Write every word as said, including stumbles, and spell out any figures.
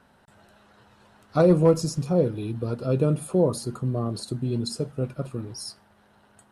I avoid this entirely, but I don't force the commands to be in a separate utterance.